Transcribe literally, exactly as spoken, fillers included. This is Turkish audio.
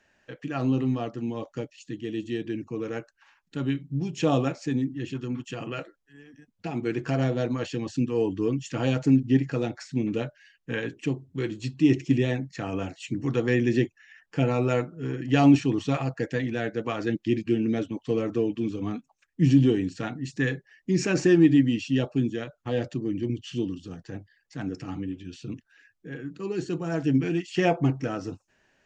E, planlarım vardır muhakkak işte geleceğe dönük olarak. Tabii bu çağlar, senin yaşadığın bu çağlar e, tam böyle karar verme aşamasında olduğun, işte hayatın geri kalan kısmında e, çok böyle ciddi etkileyen çağlar. Çünkü burada verilecek kararlar e, yanlış olursa hakikaten ileride bazen geri dönülmez noktalarda olduğun zaman üzülüyor insan. İşte insan sevmediği bir işi yapınca hayatı boyunca mutsuz olur zaten. Sen de tahmin ediyorsun. E, Dolayısıyla Bahar'cığım böyle şey yapmak lazım.